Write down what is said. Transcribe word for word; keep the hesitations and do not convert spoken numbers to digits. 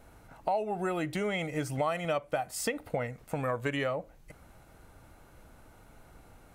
All we're really doing is lining up that sync point from our video